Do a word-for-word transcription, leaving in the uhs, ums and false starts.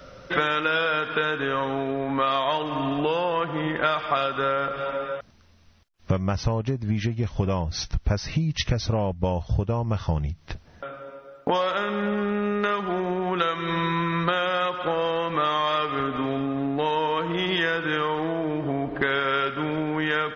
و مساجد ویژه خداست، پس هیچ کس را با خدا مخوانید. و انه لما قام عبد الله يدعوه كادوا